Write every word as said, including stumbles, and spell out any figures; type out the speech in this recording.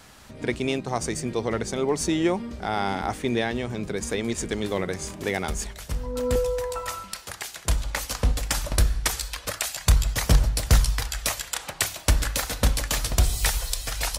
Entre quinientos a seiscientos dólares en el bolsillo, a, a fin de año entre seis mil y siete mil dólares de ganancia.